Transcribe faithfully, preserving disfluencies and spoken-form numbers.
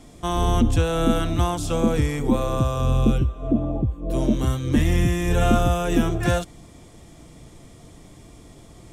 Noche no soy igual. Tú me miras y empiezas